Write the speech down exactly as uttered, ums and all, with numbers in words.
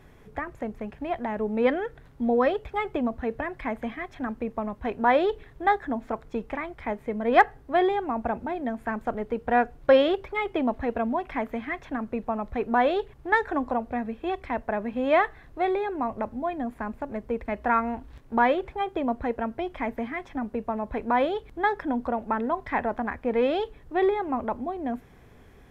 tam xem xem khné đại rùa miến muối ngay tìm một phẩy pram khai c h năm pi pon một phẩy bảy nơi khổng sọc chỉ canh khai c riệp với liêm mỏng bầm bay nâng sàm sập để tì bạc pí ngay tìm một phẩy pram muối khai c h năm pi pon một phẩy bảy nơi khổng còng pravihia khai pravihia với liêm mỏng đập muối nâng sàm sập để tì ngày trăng bảy ngay tìm một phẩy pram pi khai c h năm pi pon một phẩy bảy nơi khổng còng bàn lông khai rọt nạ kiri với liêm mỏng đập muối nâng